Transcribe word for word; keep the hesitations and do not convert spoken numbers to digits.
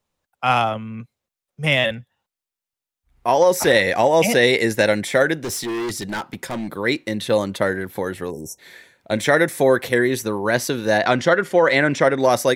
Um, man. All I'll say, all I'll say is that Uncharted, the series, did not become great until Uncharted four's release. Uncharted four carries the rest of that. Uncharted four and Uncharted Lost